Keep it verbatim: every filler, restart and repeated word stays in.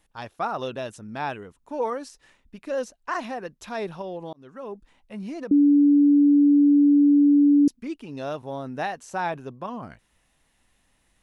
I followed as a matter of course, because I had a tight hold on the rope and hit a speaking of on that side of the barn.